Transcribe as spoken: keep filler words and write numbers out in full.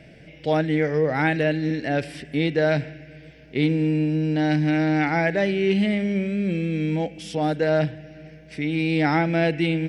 يطلع على الأفئدة إنها عليهم مؤصدة في عمد